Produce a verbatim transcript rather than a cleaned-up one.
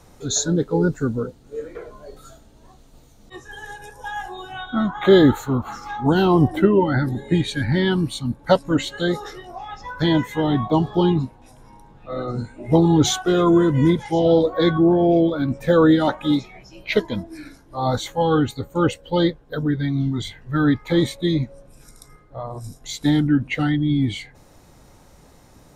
The cynical introvert. Okay, for round two, I have a piece of ham, some pepper steak, pan-fried dumpling, uh, boneless spare rib, meatball, egg roll, and teriyaki chicken. Uh, as far as the first plate, everything was very tasty. Uh, standard Chinese